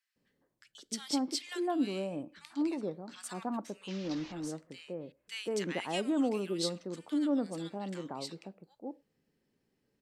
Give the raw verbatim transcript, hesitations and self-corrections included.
이천십칠 년도에 한국에서 한국에서 가상화폐 가상화폐 붐이 붐이 엄청 일었을 일었을 때 때 그때 이제 이제 알게 알게 모르게 모르게 이런 이런 식으로 식으로 큰 돈을 큰돈을 버는 버는 사람들이 사람들이 나오기 나오기 시작했고 시작했고